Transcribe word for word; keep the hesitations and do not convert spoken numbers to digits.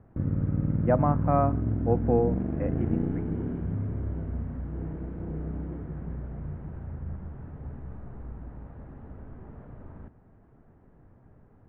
Yamaha, Oppo e Innisfree.